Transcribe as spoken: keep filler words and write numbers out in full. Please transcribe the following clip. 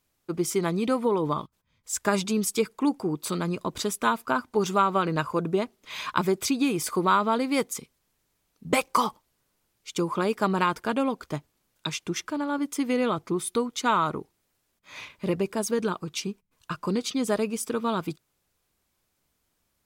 To by si na ní dovoloval. S každým z těch kluků, co na ní o přestávkách pořvávali na chodbě a ve třídě jí schovávali věci. Beko! Šťouchla jí kamarádka do lokte, až tužka na lavici vyrila tlustou čáru. Rebeka zvedla oči a konečně zaregistrovala